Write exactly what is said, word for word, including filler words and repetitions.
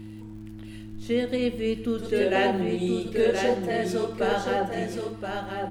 J'ai rêvé toute la nuit que j'étais au paradis.